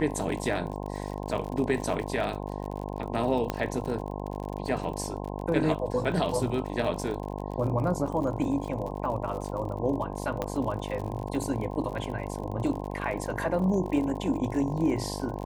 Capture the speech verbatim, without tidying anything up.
便找一家，找路边找一家，然后还真的比较好吃，更好，很好吃，不是比较好吃。我我那时候呢，第一天我到达的时候呢，我晚上我是完全就是也不懂得去哪里吃，我们就开车开到路边呢，就有一个夜市，